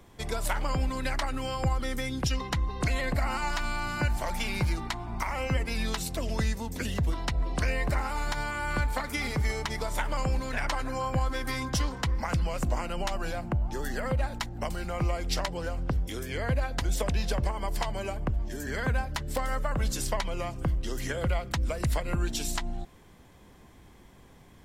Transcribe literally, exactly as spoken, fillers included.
Because I'm a who never know what me been through. May God forgive you. Already used to evil people. May God forgive you. Because I'm a who never know what me been through. Man was born a warrior. You hear that? But me not like trouble, yeah. You hear that? Me study Japan, my formula. You hear that? Forever richest formula. You hear that? Life for the richest.